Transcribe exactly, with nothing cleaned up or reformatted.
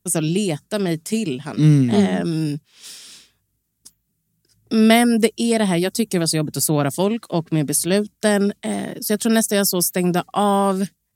alltså, leta mig till han. Mm. Um, men det är det här, jag tycker det var så jobbigt att såra folk och med besluten. Uh, så jag tror nästan jag så stängde av